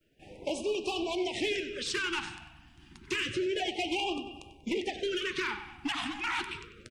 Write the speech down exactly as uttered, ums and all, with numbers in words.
اصدوط النخيل الشامخ تأتي إليك اليوم لتقول لك نحن معك.